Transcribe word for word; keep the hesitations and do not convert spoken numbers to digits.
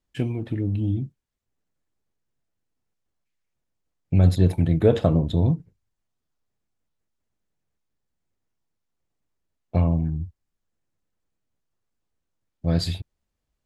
Mythologie. Meinst du jetzt mit den Göttern und so? Ähm, weiß ich